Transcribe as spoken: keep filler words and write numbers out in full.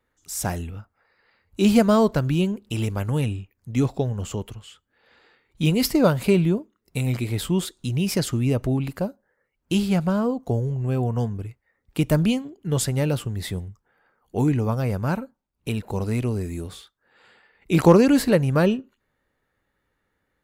salva. Es llamado también el Emanuel, Dios con nosotros. Y en este evangelio, en el que Jesús inicia su vida pública, es llamado con un nuevo nombre, que también nos señala su misión. Hoy lo van a llamar el Cordero de Dios. El Cordero es el animal